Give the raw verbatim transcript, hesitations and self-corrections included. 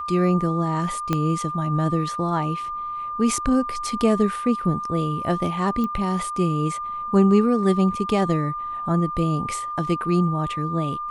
During the last days of my mother's life, we spoke together frequently of the happy past days when we were living together on the banks of the Greenwater Lake.